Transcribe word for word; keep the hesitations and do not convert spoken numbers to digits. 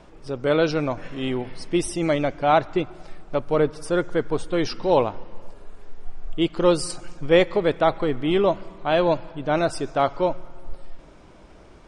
zabeleženo i u spisima i na karti da pored crkve postoji škola. I kroz vekove tako je bilo, a evo i danas je tako.